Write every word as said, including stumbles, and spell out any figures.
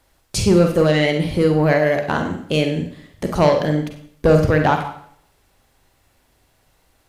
two of the women who were um, in the cult, and both were indoctrinated